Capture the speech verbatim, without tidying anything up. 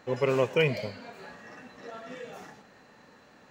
¿Para los treinta?